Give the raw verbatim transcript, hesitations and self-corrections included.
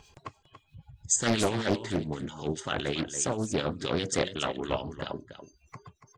細佬喺屯門好發里收養咗一隻流浪狗。